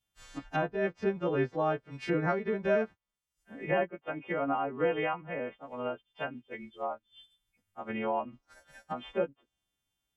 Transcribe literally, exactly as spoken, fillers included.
Uh, Dave Tyndall is live from Troon. How are you doing, Dave? Yeah, good, thank you. And I really am here. It's not one of those ten things where I'm having you on. I'm stood